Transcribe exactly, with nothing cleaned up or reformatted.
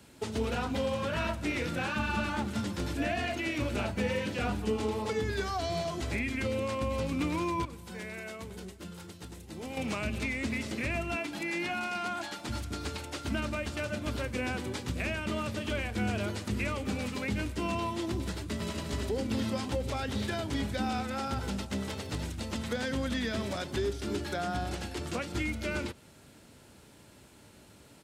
Por amor à vida, neguinho da beija-flor brilhou, brilhou no céu uma linda estrela guia. Na Baixada consagrado é a nossa joia rara que ao mundo encantou. Com muito amor, paixão e garra, vem o leão a desfrutar. Pode ficar.